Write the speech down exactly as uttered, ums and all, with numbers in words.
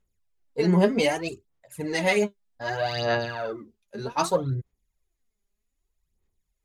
المهم يعني في النهاية، آه اللي حصل